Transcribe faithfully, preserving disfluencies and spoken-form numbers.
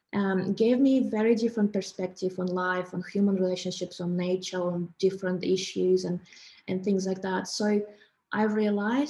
um, gave me very different perspective on life, on human relationships, on nature, on different issues and, and things like that. So I realized